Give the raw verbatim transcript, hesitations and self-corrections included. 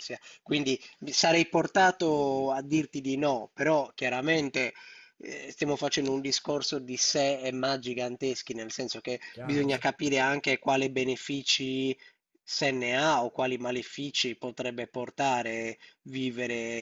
Venezia. Quindi sarei portato a dirti di no, però chiaramente eh, stiamo facendo un discorso di sé e ma giganteschi, nel senso che Chiaro, bisogna sì. capire anche quali benefici se ne ha o quali malefici potrebbe portare vivere